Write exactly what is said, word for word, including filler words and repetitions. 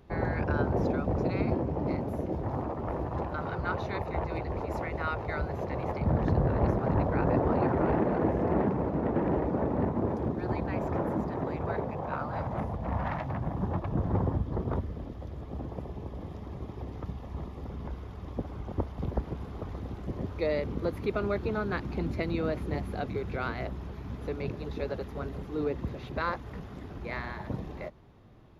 Um, stroke today. It's, um, I'm not sure if you're doing a piece right now, if you're on the steady state motion, but I just wanted to grab it while you're running this. Really nice consistent blade work, good balance. Good. Let's keep on working on that continuousness of your drive. So making sure that it's one fluid pushback. Yeah, good.